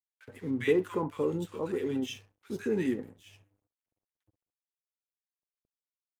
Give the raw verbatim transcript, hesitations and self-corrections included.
Embed components of the image within the image.